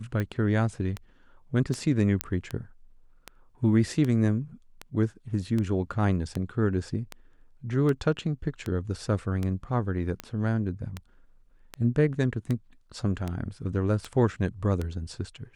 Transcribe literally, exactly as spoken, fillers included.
by curiosity, went to see the new preacher, who, receiving them with his usual kindness and courtesy, drew a touching picture of the suffering and poverty that surrounded them, and begged them to think sometimes of their less fortunate brothers and sisters.